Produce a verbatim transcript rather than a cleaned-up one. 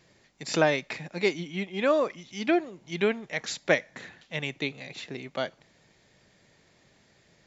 It's like, okay, you you know you don't you don't expect anything actually, but